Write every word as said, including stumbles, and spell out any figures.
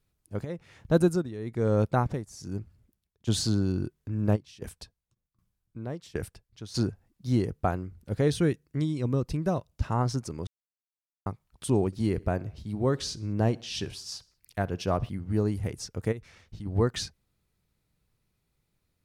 OK， 那在这里有一个搭配词，就是 night shift。night shift 就是夜班。OK， 所以你有没有听到他是怎么做夜班 ？He works night shifts at a job he really hates. OK， he works